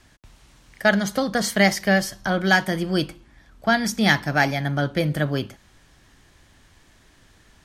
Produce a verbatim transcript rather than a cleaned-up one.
Carnestoltes fresques, el blat a divuit. Quants n'hi ha que ballen amb el ventre buit?